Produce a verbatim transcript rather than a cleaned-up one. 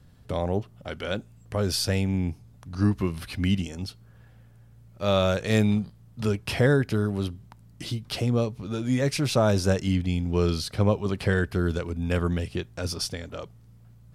Donald, I bet. Probably the same group of comedians. Uh, and the character was, he came up, the, the exercise that evening was come up with a character that would never make it as a stand-up.